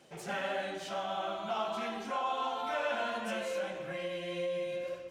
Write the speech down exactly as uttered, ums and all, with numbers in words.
Ten shall not in drunkenness and greed